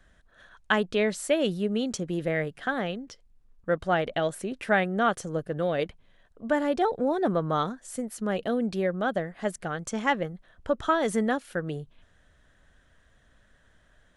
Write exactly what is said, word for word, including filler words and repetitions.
"I dare say you mean to be very kind," replied Elsie, trying not to look annoyed. "But I don't want a mamma, since my own dear mother has gone to heaven. Papa is enough for me."